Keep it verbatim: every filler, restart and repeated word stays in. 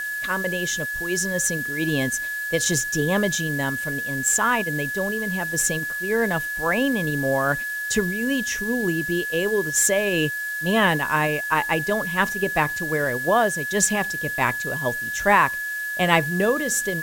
combination of poisonous ingredients that's just damaging them from the inside, and they don't even have the same clear enough brain anymore to really truly be able to say, man, I, I, I don't have to get back to where I was. I just have to get back to a healthy track. And I've noticed in